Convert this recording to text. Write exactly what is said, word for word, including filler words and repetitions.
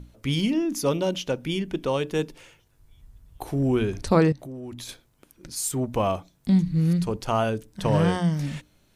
stabil, sondern stabil bedeutet cool, toll, gut, super, mhm. total toll. Ah.